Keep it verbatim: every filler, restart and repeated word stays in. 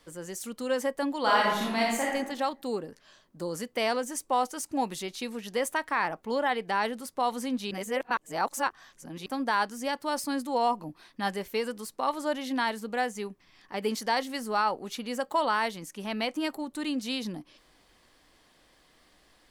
As estruturas retangulares de um metro e setenta de altura. Doze telas expostas com o objetivo de destacar a pluralidade dos povos indígenas, são dados e atuações do órgão na defesa dos povos originários do Brasil. A identidade visual utiliza colagens que remetem à cultura indígena